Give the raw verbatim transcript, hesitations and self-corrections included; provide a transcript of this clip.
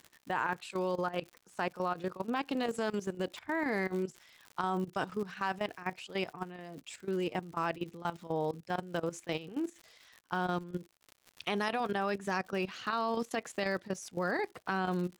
the actual like psychological mechanisms and the terms, um, but who haven't actually on a truly embodied level done those things. Um, and I don't know exactly how sex therapists work, um,